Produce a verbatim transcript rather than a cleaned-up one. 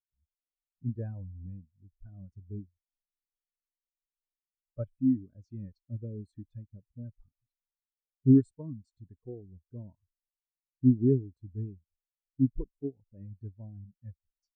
endowing men with power to be. But few as yet are those who take up their part, who respond to the call of God, who will to be, who put forth a divine effort.